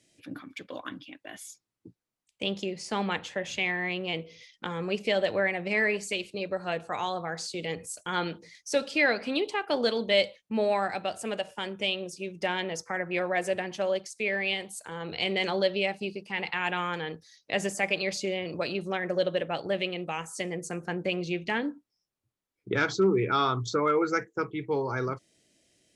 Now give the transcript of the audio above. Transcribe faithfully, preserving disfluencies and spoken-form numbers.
and comfortable on campus. Thank you so much for sharing. And um, we feel that we're in a very safe neighborhood for all of our students. Um, so Kiro, can you talk a little bit more about some of the fun things you've done as part of your residential experience? Um, and then Olivia, if you could kind of add on, on as a second year student, what you've learned a little bit about living in Boston and some fun things you've done. Yeah, absolutely. Um, so I always like to tell people I left